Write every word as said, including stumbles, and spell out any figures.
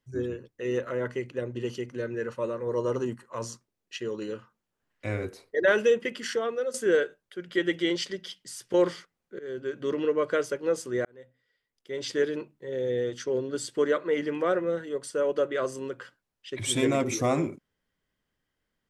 E, e, ayak eklem, bilek eklemleri falan oralarda yük az şey oluyor. Evet. Genelde peki şu anda nasıl Türkiye'de gençlik spor e, durumuna bakarsak nasıl yani? Gençlerin e, çoğunluğu spor yapma eğilim var mı? Yoksa o da bir azınlık şeklinde Hüseyin mi abi, şu gidiyor? an